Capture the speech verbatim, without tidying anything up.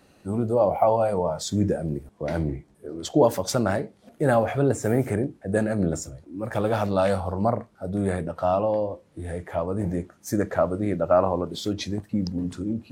dawladdu waxa waaye waa sugidda amniga waa amni isku waafaqsanahay inaa waxba la sameyn karin haddaan amni la sameyn marka laga hadlaayo horumar hadduu yahay dhaqaalo yahay kaabadii sida kaabadii dhaqaalaha la dhiso jidadkii buuntooyinkii